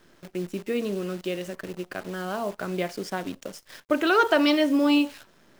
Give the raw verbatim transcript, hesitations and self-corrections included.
al principio y ninguno quiere sacrificar nada o cambiar sus hábitos. Porque luego también es muy